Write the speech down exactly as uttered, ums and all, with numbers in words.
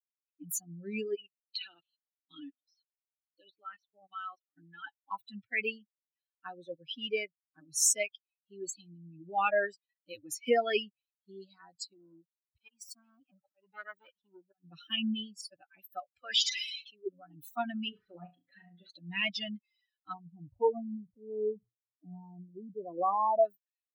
and some really tough miles. Those last four miles are not often pretty. I was overheated. I was sick. He was handing me waters. It was hilly. He had to pace me in quite a bit of it. He would run behind me so that I felt pushed. He would run in front of me so I could kind of just imagine um, him pulling me through. And we did a lot of